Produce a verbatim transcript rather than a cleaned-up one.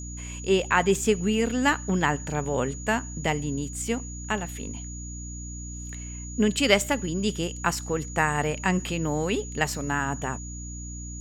e ad eseguirla un'altra volta dall'inizio alla fine. Non ci resta quindi che ascoltare anche noi la sonata